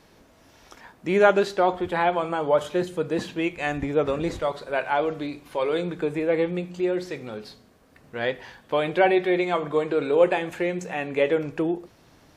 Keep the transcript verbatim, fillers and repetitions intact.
These are the stocks which I have on my watch list for this week, and these are the only stocks that I would be following because these are giving me clear signals, right? For intraday trading, I would go into lower time frames and get into